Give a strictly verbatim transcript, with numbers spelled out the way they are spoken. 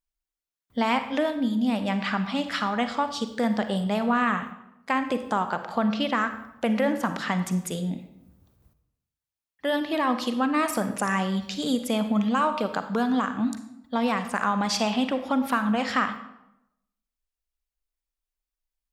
และเรื่องนี้เนี่ยยังทำให้เขาได้ข้อคิดเตือนตัวเองได้ว่าการติดต่อกับคนที่รักเป็นเรื่องสำคัญจริงๆเรื่องที่เราคิดว่าน่าสนใจที่อีเจฮุนเล่าเกี่ยวกับเบื้องหลังเราอยากจะเอามาแชร์ให้ทุกคนฟังด้วยค่ะ